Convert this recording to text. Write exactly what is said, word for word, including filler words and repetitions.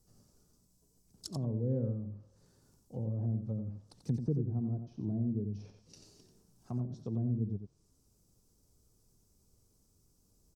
are aware or have uh, considered how much language, how much the language of